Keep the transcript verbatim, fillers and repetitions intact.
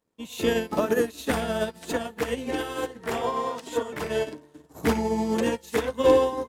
میشه آره شب شب یلدا شده خونه چه